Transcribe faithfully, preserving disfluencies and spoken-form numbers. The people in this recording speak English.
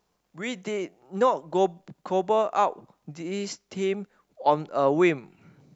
We did not go cobble out this team on a whim.